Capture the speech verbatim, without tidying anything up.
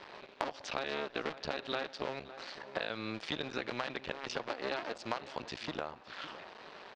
auch Teil der Riptide-Leitung. Ähm, viele in dieser Gemeinde kennt mich aber eher als Mann von Tefillah.